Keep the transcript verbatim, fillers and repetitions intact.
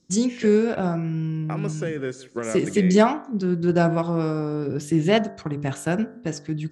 dit Sure. que, Imma hem, say this right out c'est the c'est gate. bien de de d'avoir, heu, ces aides pour les personnes parce que du